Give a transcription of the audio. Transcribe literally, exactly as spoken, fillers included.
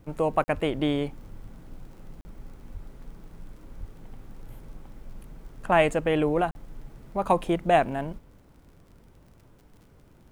ตัวปกติดีใครจะไปรู้ล่ะว่าเขาคิดแบบนั้น